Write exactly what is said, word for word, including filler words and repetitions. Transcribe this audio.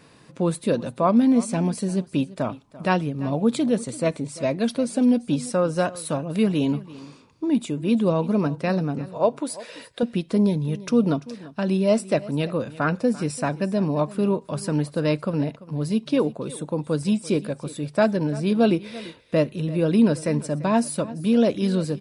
Pustio da pomene, samo se zapitao da li je moguće da se setim svega što sam napisao za solo violinu. Imajući u vidu ogroman Telemanov opus, to pitanje nije čudno, ali jeste ako njegove fantazije sagledamo u okviru osamnaestovekovne muzike, u kojoj su kompozicije, kako su ih tada nazivali, per il violino senza basso, bile izuzetno